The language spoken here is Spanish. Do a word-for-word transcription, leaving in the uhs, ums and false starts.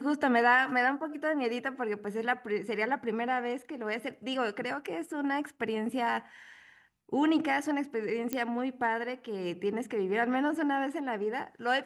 Justo me da, me da un poquito de miedito porque pues es la, pri- sería la primera vez que lo voy a hacer. Digo, creo que es una experiencia única, es una experiencia muy padre que tienes que vivir al menos una vez en la vida. Lo he